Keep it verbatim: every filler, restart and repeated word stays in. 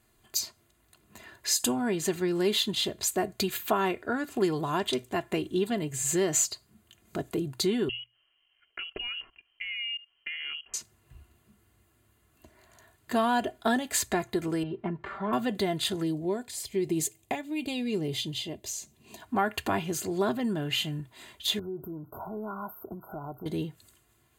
Stories of relationships that defy earthly logic that they even exist, but they do. God unexpectedly and providentially works through these everyday relationships, marked by his love and motion, to redeem chaos and tragedy.